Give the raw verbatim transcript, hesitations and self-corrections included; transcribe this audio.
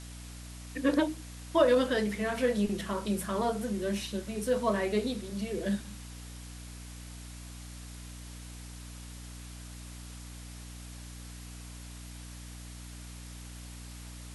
或者有没有可能你平常是隐藏隐藏了自己的实力，最后来一个一鸣惊人？